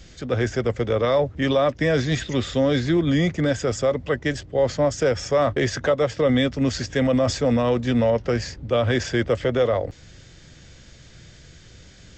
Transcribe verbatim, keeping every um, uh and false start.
da Receita Federal, e lá tem as instruções e o link necessário para que eles possam acessar esse cadastramento no Sistema Nacional de Notas da Receita Federal.